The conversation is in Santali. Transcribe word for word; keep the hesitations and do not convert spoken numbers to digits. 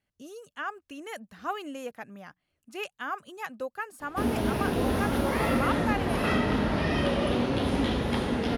ᱤᱧ ᱟᱢ ᱛᱤᱱᱟᱹᱜ ᱫᱷᱟᱣ ᱤᱧ ᱞᱟᱹᱭ ᱟᱠᱟᱫ ᱢᱮᱭᱟ ᱡᱮ ᱟᱢ ᱤᱧᱟᱜ ᱫᱳᱠᱟᱱ ᱥᱟᱢᱟᱝ ᱨᱮ ᱟᱢᱟᱜ ᱫᱳᱠᱟᱱ ᱫᱚᱦᱚ ᱵᱟᱢ ᱫᱟᱲᱮᱭᱟᱜᱼᱟ ?